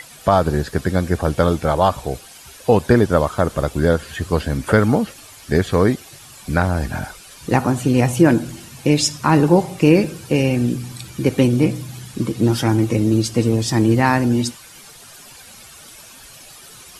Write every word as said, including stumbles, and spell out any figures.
padres que tengan que faltar al trabajo o teletrabajar para cuidar a sus hijos enfermos, de eso hoy nada de nada. La conciliación es algo que eh, depende de, no solamente del Ministerio de Sanidad, del Ministerio